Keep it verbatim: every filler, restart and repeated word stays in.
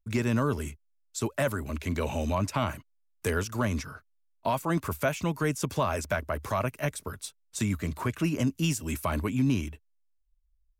Get in early so everyone can go home on time. There's Grainger, offering professional-grade supplies backed by product experts so you can quickly and easily find what you need.